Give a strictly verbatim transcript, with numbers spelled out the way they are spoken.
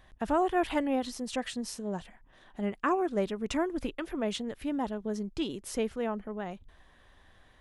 I followed out Henrietta's instructions to the letter, and an hour later returned with the information that Fiammetta was indeed safely on her way.